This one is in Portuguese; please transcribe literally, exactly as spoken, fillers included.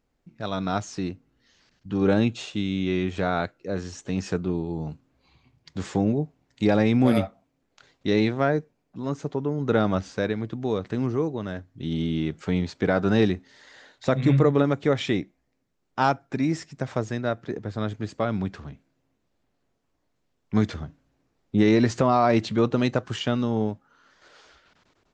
Ela nasce durante já a existência do, do fungo e ela é imune. Ah, E aí vai, lança todo um drama. A série é muito boa. Tem um jogo, né? E foi inspirado nele. Só que o uhum. problema que eu achei, a atriz que tá fazendo a pri- a personagem principal é muito ruim. Muito ruim. E aí eles estão, a H B O também tá puxando